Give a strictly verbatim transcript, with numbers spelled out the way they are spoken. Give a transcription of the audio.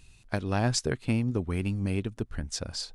At last there came the waiting maid of the princess.